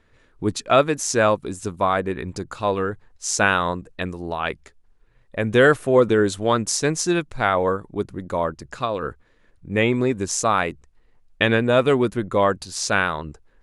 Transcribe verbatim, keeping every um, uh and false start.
which of itself is divided into color, sound, and the like. And therefore there is one sensitive power with regard to color, namely the sight, and another with regard to sound,